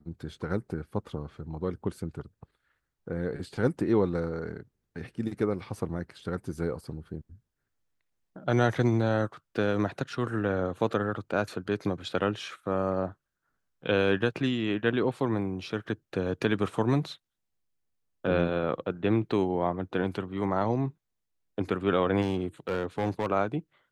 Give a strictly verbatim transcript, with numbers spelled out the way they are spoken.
انت اشتغلت فترة في موضوع الكول سنتر ده. اه، اشتغلت ايه ولا احكي لي كده اللي حصل معاك، اشتغلت ازاي اصلا وفين؟ انا كان كنت محتاج شغل فتره كده، كنت قاعد في البيت ما بشتغلش. ف آه، جات لي جات لي اوفر من شركه تيلي بيرفورمانس. تمام. قدمت وعملت الانترفيو معاهم. الانترفيو الاولاني فون كول عادي.